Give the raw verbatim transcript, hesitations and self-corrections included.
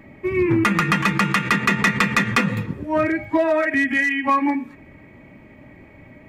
ஒரு கோடி தெய்வமும்